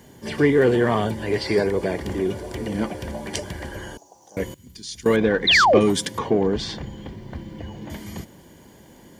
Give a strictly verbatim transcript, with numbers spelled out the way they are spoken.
Three earlier on. I guess you got to go back and do. Yeah. Destroy their exposed cores.